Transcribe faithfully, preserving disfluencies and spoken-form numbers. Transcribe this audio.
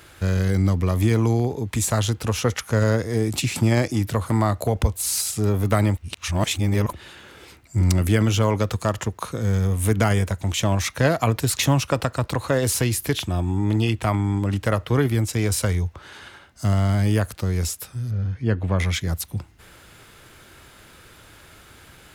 Nobla. Wielu pisarzy troszeczkę ciśnie i trochę ma kłopot z wydaniem książki. Wiemy, że Olga Tokarczuk wydaje taką książkę, ale to jest książka taka trochę eseistyczna, mniej tam literatury, więcej eseju. Jak to jest? Jak uważasz, Jacku?